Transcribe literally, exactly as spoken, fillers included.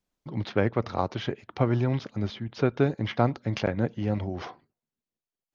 Um zwei quadratische Eckpavillons an der Südseite entstand ein kleiner Ehrenhof.